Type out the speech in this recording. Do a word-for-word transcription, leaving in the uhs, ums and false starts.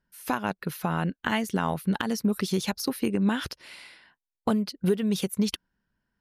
Fahrrad gefahren, Eislaufen, alles Mögliche. Ich habe so viel gemacht und würde mich jetzt nicht